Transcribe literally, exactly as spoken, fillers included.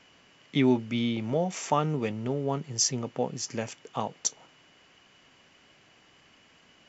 IT will be more fun when no one in Singapore is left out